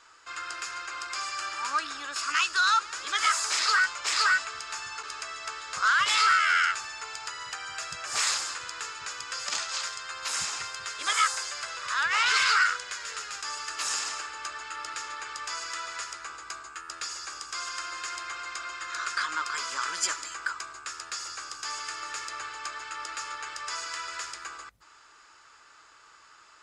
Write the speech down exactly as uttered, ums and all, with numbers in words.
もう許さないぞ。今だ。うわうわ。あれは。今だ。あれは。なかなかやるじゃねえか。